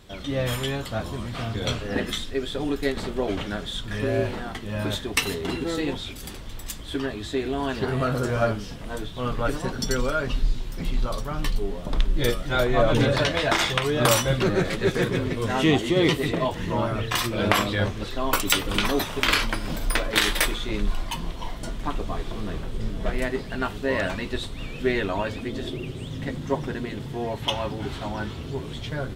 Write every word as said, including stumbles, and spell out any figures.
Yeah, we heard that, didn't we? Good. Yeah. And it was, it was all against the rules, you know, it's clear, yeah. Yeah. crystal clear. You could see them swimming, you could see a line in one of the guys, one of the blokes said to Bill, oh, she's like a run water. Yeah, no, yeah. I remember that. Well, yeah. I remember it. Cheers, cheers. It off like McCarthy did on the North, but he was fishing pucker baits, wasn't he? But he had it enough there, and he just realised if he just kept dropping them in four or five all the time. What was Charlie?